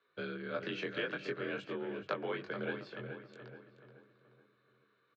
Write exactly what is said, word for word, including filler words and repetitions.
Э, отличие клеток, типа, между тобой и твоим родителем.